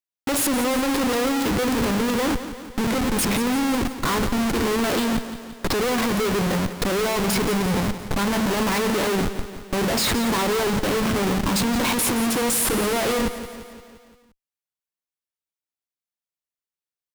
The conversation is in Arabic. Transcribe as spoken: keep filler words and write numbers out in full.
بس اللي هو ممكن لو انت قدرتي تعملي ده ممكن تنصحيني عارفين اللي هو ايه بطريقة هادية جدا، بطريقة بسيطة جدا، فاهمة كلام عادي اوي، ميبقاش فيه تعريض في اي حاجة، عشان تحسي ان انت بس اللي هو ايه